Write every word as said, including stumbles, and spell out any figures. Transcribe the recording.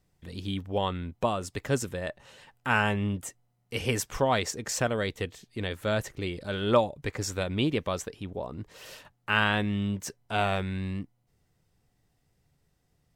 He won buzz because of it, and his price accelerated, you know, vertically a lot because of the media buzz that he won. And um,